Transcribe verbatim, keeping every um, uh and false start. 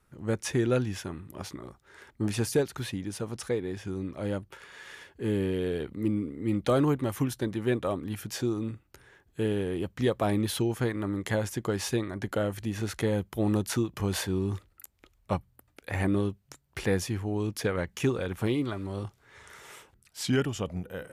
hvad tæller ligesom, og sådan noget. Men hvis jeg selv skulle sige det, så for tre dage siden, og jeg, øh, min, min døgnrytme er fuldstændig vendt om lige for tiden. Øh, jeg bliver bare inde i sofaen, når min kæreste går i seng, og det gør jeg, fordi så skal jeg bruge noget tid på at sidde og have noget plads i hovedet til at være ked af det på en eller anden måde. Siger du sådan,